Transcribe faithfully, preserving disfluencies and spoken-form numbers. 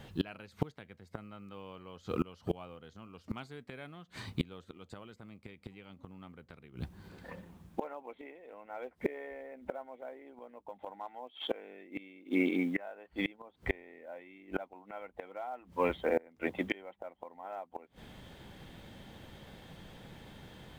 la respuesta que te están dando los, los jugadores, ¿no? Los más veteranos y los, los chavales también que, que llegan con un hambre terrible. Bueno, pues sí, una vez que entramos ahí, bueno, conformamos eh, y, y ya decidimos que ahí la columna vertebral, pues eh, en principio iba a estar formada, pues